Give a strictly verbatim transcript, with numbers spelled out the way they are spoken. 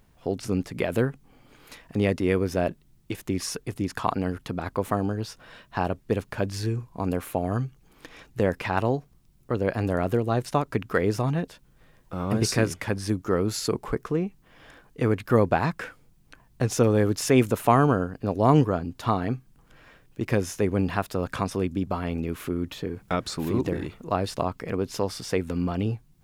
holds them together. And the idea was that if these if these cotton or tobacco farmers had a bit of kudzu on their farm, their cattle or their and their other livestock could graze on it. Oh, and I because see. Kudzu grows so quickly, it would grow back. And so they would save the farmer in the long run time because they wouldn't have to constantly be buying new food to Absolutely. feed their livestock. It would also save them money